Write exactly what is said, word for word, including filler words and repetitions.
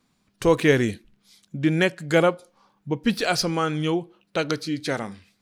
tookeer yi di nekk garab ba picc asamaan ñëw tagg ci caram